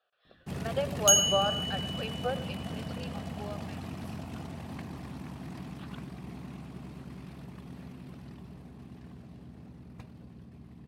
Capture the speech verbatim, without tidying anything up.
Medak was born at Quimper in Ministry of Poor Memories.